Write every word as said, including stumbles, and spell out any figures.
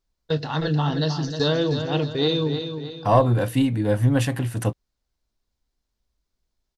اتعامل مع الناس ازاي ومش عارف ايه و... اه بيبقى فيه بيبقى فيه مشاكل في